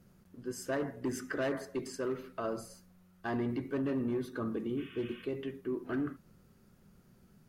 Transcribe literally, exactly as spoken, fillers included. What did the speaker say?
The site describes itself as "an independent news company dedicated to